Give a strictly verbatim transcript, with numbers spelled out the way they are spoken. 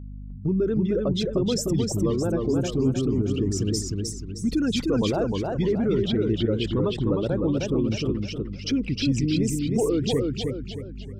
Bunların bir açıklama stili kullanarak oluşturulduğunu göreceksiniz. Bütün açıklamalar birebir ölçekli bir açıklama kullanarak oluşturulmuştur. Çünkü çiziminiz bu ölçek.